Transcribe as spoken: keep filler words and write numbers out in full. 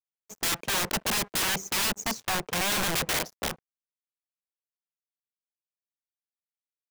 stati anche per alcuni sensi sul piano delle destre.